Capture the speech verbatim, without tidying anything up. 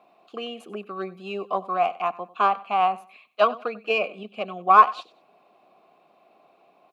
please leave a review over at Apple Podcasts. Don't forget, you can watch